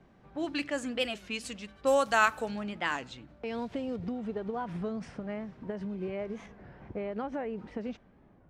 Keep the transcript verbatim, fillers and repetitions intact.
públicas em benefício de toda a comunidade. Eu não tenho dúvida do avanço, né, das mulheres. É, nós aí, se a gente